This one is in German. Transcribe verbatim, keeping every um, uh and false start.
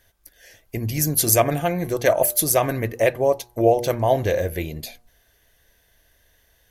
In diesem Zusammenhang wird er oft zusammen mit Edward Walter Maunder erwähnt.